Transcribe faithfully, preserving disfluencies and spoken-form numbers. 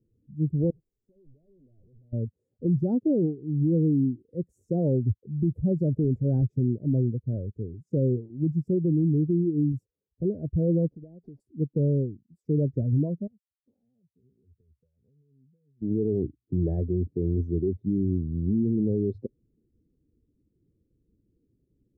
just worked so well in that regard. And Jocko really excelled because of the interaction among the characters. So would you say the new movie is kind of a parallel to that, just with the straight up Dragon Ball cast? Little nagging things that if you really know your stuff,